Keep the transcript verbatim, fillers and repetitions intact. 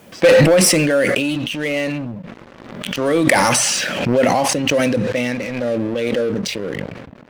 boy singer Adrian Drogas would often join the band in their later material.